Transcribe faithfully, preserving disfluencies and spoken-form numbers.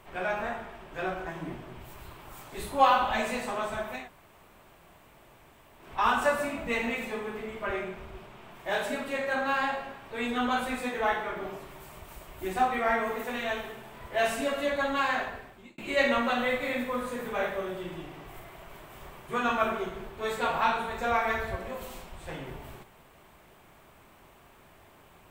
गलत है? गलत नहीं है। इसको आप ऐसे समझ सकते हैं, आंसर शीट देखने की जरूरत ही नहीं पड़ेगी। एलसीएम चेक करना है तो इन नंबर से इसे डिवाइड कर दो, ये सब डिवाइड होते चले जाएंगे। एचसीएफ चेक करना है, ये नंबर लेके इनको इससे डिवाइड करो जी जी जो नंबर की, तो इसका भाग उसमें चला गया तो समझो सही है।